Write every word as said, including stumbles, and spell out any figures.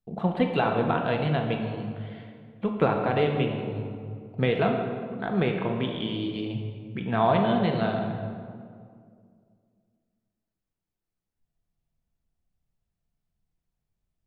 cũng không thích làm với bạn ấy, nên là mình lúc làm cả đêm mình mệt lắm, đã mệt còn bị bị nói nữa nên là